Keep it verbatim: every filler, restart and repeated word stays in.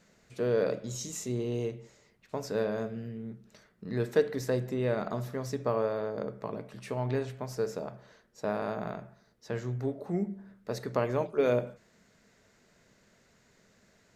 Euh, ici, c'est, je pense, euh, le fait que ça a été euh, influencé par, euh, par la culture anglaise, je pense que ça, ça, ça joue beaucoup. Parce que, par exemple, euh,